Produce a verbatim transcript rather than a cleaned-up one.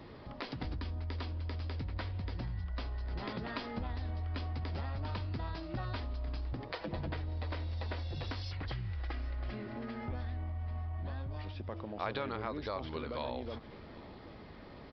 I don't know how the garden will evolve.